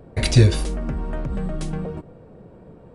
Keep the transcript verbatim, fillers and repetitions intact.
active